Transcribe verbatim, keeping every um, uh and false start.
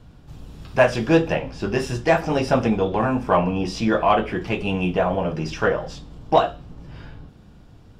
That's a good thing. So this is definitely something to learn from when you see your auditor taking you down one of these trails. But